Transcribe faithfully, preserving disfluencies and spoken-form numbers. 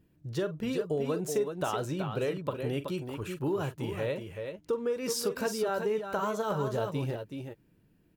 जब भी ओवन से ताज़ी ब्रेड पकने की खुशबू आती है तो मेरी सुखद यादें ताज़ा हो जाती हैं।